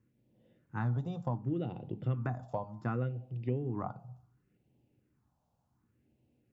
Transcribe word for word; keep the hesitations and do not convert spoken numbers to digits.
I'm waiting for Bula to come back from Jalan Joran.